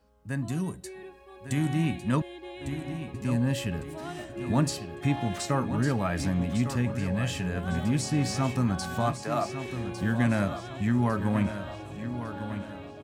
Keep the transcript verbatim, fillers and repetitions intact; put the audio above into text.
then do it. Do deed. Nope. Do deed. The initiative. Once people start realizing that you take the initiative, and if you see something that's fucked up, you're gonna, you are going, you are going.